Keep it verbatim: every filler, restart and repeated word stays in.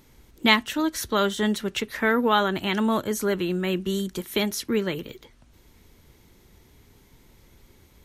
Natural explosions which occur while an animal is living may be defense-related.